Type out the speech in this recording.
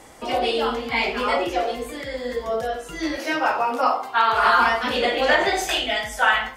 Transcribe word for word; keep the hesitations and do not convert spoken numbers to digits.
九零，哎，你的第九名是？我的是标靶光豆。好好，你的我的是杏仁酸。